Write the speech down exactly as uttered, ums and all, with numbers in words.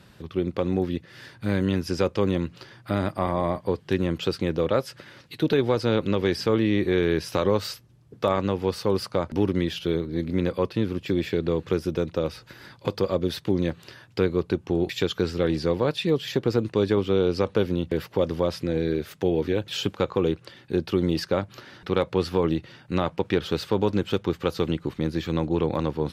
o którym pan mówi, między Zatoniem a Ottyniem przez Niedoradz. I tutaj władze Nowej Soli, starosta nowosolska, burmistrz gminy Ottyń zwróciły się do prezydenta o to, aby wspólnie tego typu ścieżkę zrealizować i oczywiście prezydent powiedział, że zapewni wkład własny w połowie. Szybka kolej trójmiejska, która pozwoli na po pierwsze swobodny przepływ pracowników między Zieloną Górą a Nową